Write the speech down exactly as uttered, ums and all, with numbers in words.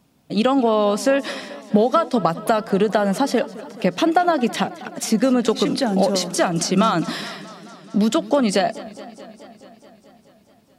이런 것을 뭐가 더 맞다 그르다는 사실 이렇게 판단하기 자, 지금은 조금 쉽지, 어, 쉽지 않지만 무조건 이제